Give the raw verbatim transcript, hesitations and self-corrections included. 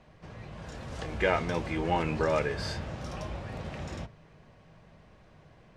and got Milky One brought us.